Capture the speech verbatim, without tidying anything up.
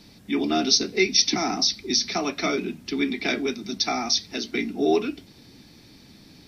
you will notice that each task is colour-coded to indicate whether the task has been ordered,